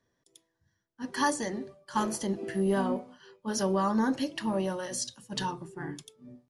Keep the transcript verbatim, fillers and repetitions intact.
A cousin, Constant Puyo, was a well-known pictorialist photographer.